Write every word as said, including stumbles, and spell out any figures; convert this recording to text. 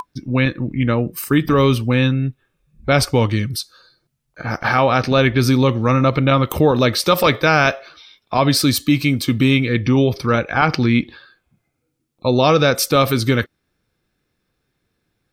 win, you know, free throws win basketball games. How athletic does he look running up and down the court? Like stuff like that, obviously speaking to being a dual threat athlete, a lot of that stuff is going to